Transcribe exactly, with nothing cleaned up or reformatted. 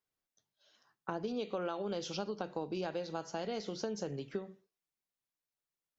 Adineko lagunez osatutako bi abesbatza ere zuzentzen ditu.